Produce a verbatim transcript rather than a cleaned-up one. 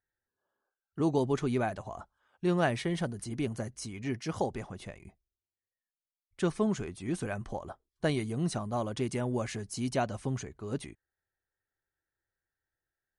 如果不出意外的话，令爱身上的疾病在几日之后便会痊愈。这风水局虽然破了，但也影响到了这间卧室极佳的风水格局。